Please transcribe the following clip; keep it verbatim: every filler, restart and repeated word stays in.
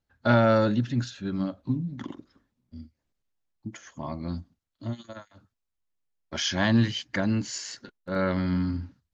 Äh, Lieblingsfilme. Hm, gute Frage. Äh, wahrscheinlich ganz ähm,